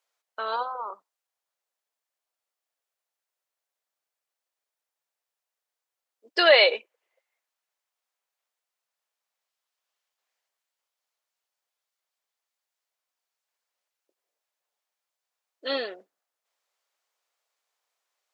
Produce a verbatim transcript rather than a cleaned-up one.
哦。对。嗯。